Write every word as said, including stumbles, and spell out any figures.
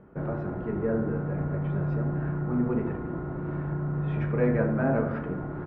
Face à Kyriel d'accusation au niveau des tribunaux. Si je pourrais également rajouter